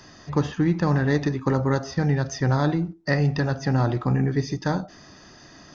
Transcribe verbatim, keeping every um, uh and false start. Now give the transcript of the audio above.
È costruita una rete di collaborazioni nazionali e internazionali con università